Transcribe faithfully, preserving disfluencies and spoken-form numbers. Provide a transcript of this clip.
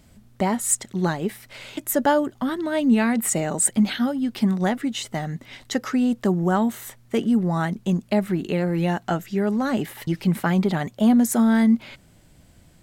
Best Life. It's about online yard sales and how you can leverage them to create the wealth that you want in every area of your life. You can find it on Amazon.